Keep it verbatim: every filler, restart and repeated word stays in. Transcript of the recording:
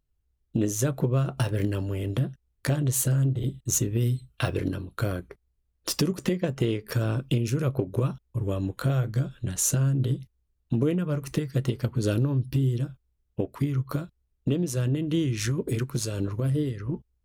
niziza kuba abiri na mwenda kandi Sande zibe abiri na mukaaga. Titurikuteekateeka enjura kugwa orwa mukaaga na Sande, mbwenu abarikuteekateeka kuzaana omupiira, okwiruka n'emizaano endiijo erikuzaanirwa aheeru